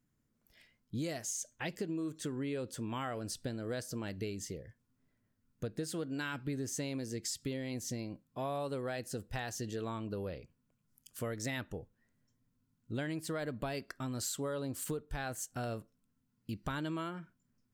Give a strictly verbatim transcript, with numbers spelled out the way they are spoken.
Yes, I could move to Rio tomorrow and spend the rest of my days here. But this would not be the same as experiencing all the rites of passage along the way. For example, learning to ride a bike on the swirling footpaths of Ipanema,